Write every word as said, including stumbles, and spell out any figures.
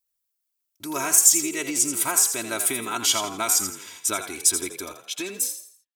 »Du hast sie wieder diesen Fassbender-Film anschauen lassen«, sagte ich zu Viktor. »Stimmt's?«